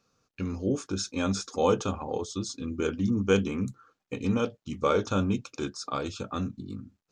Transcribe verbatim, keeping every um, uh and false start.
Im Hof des Ernst-Reuter-Hauses in Berlin-Wedding erinnert die Walter-Nicklitz-Eiche an ihn.